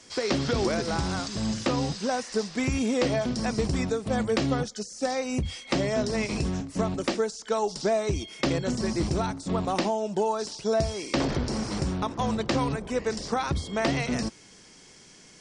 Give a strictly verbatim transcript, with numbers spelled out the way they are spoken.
Well, I'm so blessed to be here. Let me be the very first to say, hailing from the Frisco Bay, inner city blocks where my homeboys play. I'm on the corner giving props, man.